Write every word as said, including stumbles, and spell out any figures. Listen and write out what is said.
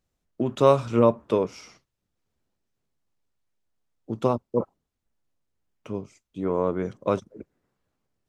Utah Raptor. Utah Raptor diyor abi. Acayip.